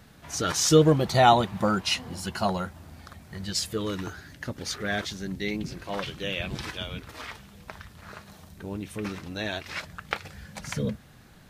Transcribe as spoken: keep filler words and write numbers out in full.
It's a silver metallic birch is the color, and just fill in a couple scratches and dings and call it a day. I don't think I would go any further than that. Still a